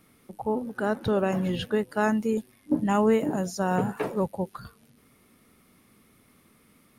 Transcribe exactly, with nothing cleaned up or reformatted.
ubwoko bwatoranyijwe kandi na we azarokoka